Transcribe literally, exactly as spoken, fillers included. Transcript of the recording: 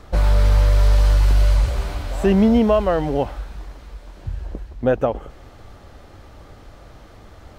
C'est minimum un mois, mettons.